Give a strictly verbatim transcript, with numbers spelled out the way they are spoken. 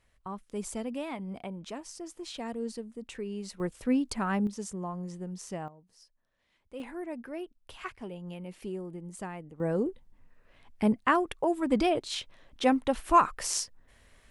Off they set again, and just as the shadows of the trees were three times as long as themselves, they heard a great cackling in a field inside the road, and out over the ditch jumped a fox.